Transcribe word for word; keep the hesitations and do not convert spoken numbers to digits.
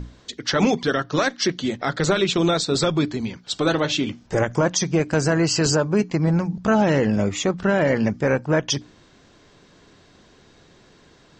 Чаму перакладчыкі аказаліся ў нас забытымі? Спадар Васіль. Перакладчыкі аказаліся забытымі? Ну, правильно, все правильно. Перакладчык